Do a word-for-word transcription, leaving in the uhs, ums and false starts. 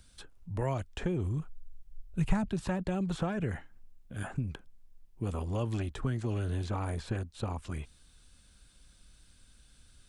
brought to, the captain sat down beside her, and, with a lovely twinkle in his eye, said softly,